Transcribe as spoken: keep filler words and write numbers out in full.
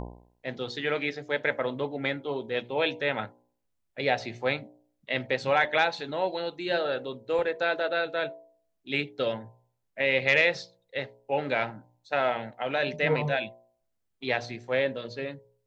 Entonces yo lo que hice fue preparar un documento de todo el tema. Y así fue. Empezó la clase, no, buenos días, doctores, tal, tal, tal, tal. Listo. Eh, Jerez exponga, o sea, habla del tema y tal. Y así fue, entonces